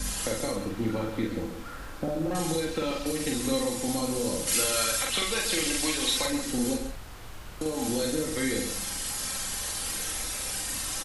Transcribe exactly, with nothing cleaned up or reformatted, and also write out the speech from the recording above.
аккаунт не подписан. Нам бы это очень здорово помогло. Да. Обсуждать сегодня будем с Владимиром. Владимир, привет.